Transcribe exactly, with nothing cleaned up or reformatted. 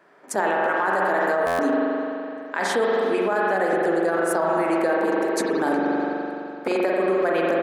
చాలా ప్రమాదకరంగా ఉంది. అశోక్ వివాదరహితుడిగా, సౌమ్యుడిగా పేరు తెచ్చుకున్నారు. పేద కుటుంబ నేపథ్యం